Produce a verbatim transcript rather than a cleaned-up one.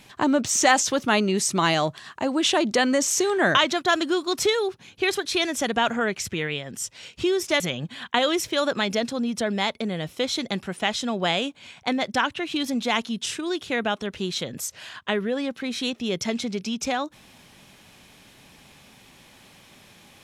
I'm obsessed with my new smile. I wish I'd done this sooner. I jumped onto Google, too. Here's what Shannon said about her experience. Hughes Denting. I always feel that my dental needs are met in an efficient and professional way, and that Doctor Hughes and Jackie truly care about their patients. I really appreciate the attention to detail